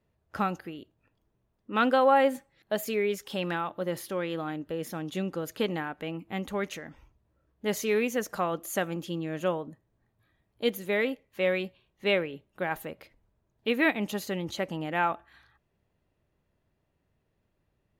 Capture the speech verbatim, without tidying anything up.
Concrete. Manga-wise, a series came out with a storyline based on Junko's kidnapping and torture. The series is called seventeen Years Old. It's very, very, very graphic. If you're interested in checking it out,